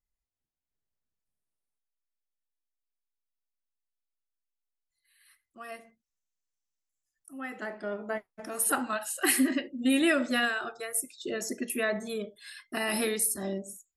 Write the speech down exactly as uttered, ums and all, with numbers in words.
Ouais, ouais, d'accord, d'accord, ça marche. Lily ou bien, ou bien ce que tu, ce que tu as dit, euh, Harry Styles.